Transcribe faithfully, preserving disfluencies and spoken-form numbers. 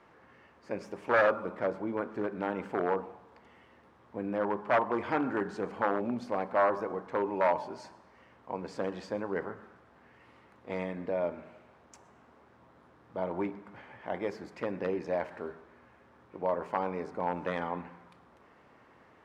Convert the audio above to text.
since the flood, because we went through it in ninety-four, when there were probably hundreds of homes like ours that were total losses on the San Jacinto River. And um, about a week, I guess it was ten days after the water finally has gone down,